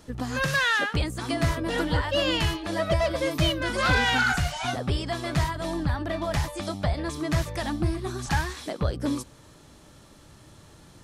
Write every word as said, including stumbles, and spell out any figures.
No pienso quedarme a tu lado mirando la tele, leyendo disculpas. La vida me ha dado un hambre voraz y tú apenas me das caramelos. Me voy con mis